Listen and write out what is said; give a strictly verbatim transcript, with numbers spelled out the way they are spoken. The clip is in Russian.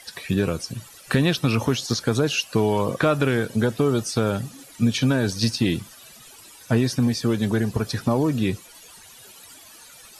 Федерации. Конечно же, хочется сказать, что кадры готовятся, начиная с детей. А если мы сегодня говорим про технологии,